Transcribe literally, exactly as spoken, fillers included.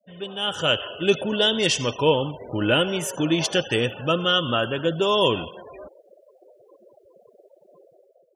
בנחת, לכולם יש מקום, כולם יזכו להשתתף במעמד הגדול.